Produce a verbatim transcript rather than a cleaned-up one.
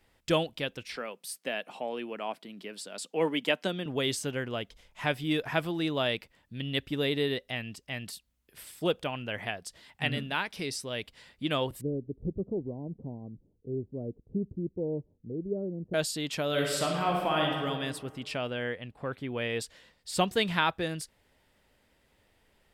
don't get the tropes that Hollywood often gives us, or we get them in ways that are like have you heavily like manipulated and and flipped on their heads. And mm-hmm. in that case, like, you know, the, the typical rom-com is like two people maybe are interested in each other, somehow find romance with each other in quirky ways. Something happens.